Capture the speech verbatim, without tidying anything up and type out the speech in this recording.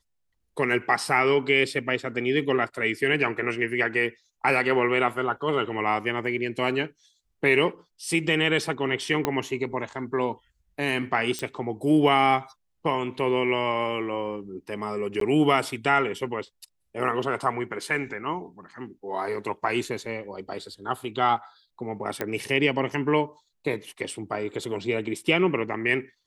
con el pasado que ese país ha tenido y con las tradiciones, y aunque no significa que haya que volver a hacer las cosas como las hacían hace quinientos años, pero sí tener esa conexión, como sí que, por ejemplo, en países como Cuba, con todo lo, lo, el tema de los yorubas y tal, eso pues es una cosa que está muy presente, ¿no? Por ejemplo, o hay otros países, eh, o hay países en África, como puede ser Nigeria, por ejemplo, que, que es un país que se considera cristiano, pero también